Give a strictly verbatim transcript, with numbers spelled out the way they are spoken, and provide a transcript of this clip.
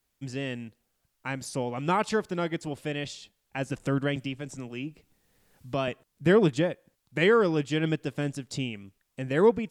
comes in, I'm sold. I'm not sure if the Nuggets will finish as the third-ranked defense in the league, but they're legit. They are a legitimate defensive team, and there will be